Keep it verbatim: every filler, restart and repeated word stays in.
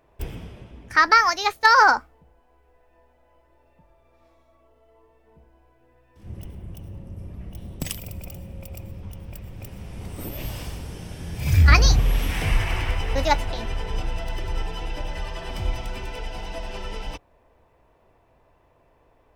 가방 어디 갔어? 아니! 어디갔지 게임?